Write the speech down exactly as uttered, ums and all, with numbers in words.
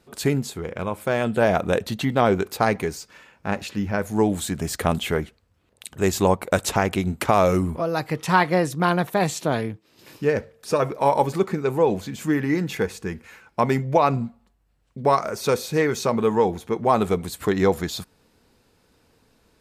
looked into it and I found out that, did you know that taggers actually have rules in this country? There's like a tagging co. Or like a tagger's manifesto. Yeah, so I, I was looking at the rules. It's really interesting. I mean, one, one, so here are some of the rules, but one of them was pretty obvious.